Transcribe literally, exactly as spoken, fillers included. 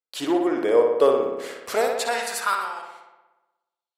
기록을 내었던 프랜차이즈 산업